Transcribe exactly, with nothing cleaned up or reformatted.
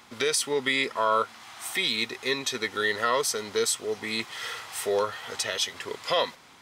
This will be our feed into the greenhouse, and this will be for attaching to a pump.